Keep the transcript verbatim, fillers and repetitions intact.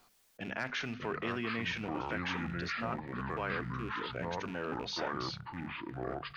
An action for alienation of affection does not require proof of extramarital sex.